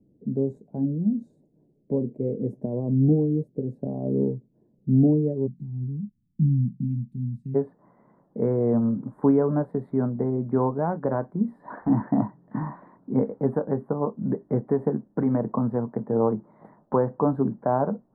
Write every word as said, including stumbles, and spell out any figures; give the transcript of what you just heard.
dos años porque estaba muy estresado, muy agotado y entonces eh, fui a una sesión de yoga gratis. Eh, eso, eso, este es el primer consejo que te doy. Puedes consultar